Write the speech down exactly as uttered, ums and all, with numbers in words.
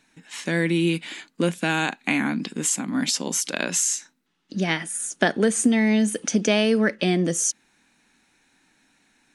thirty, Litha, and the summer solstice. Yes, but listeners, today we're in the